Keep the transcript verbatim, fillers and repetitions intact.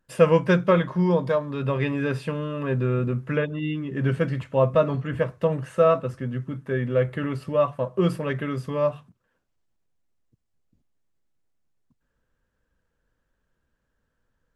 Ça vaut peut-être pas le coup en termes de- d'organisation et de, de planning et de fait que tu pourras pas non plus faire tant que ça parce que du coup, t'es là que le soir. Enfin, eux sont là que le soir.